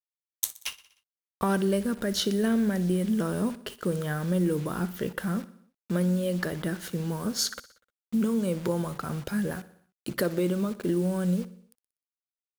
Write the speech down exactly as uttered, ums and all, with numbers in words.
Ot lega pa cilam madit loyo ki kunyanga me lobo Africa manyinge Gaddafi Mosque nongo i boma Kampala i kabedo ma kilwongo ni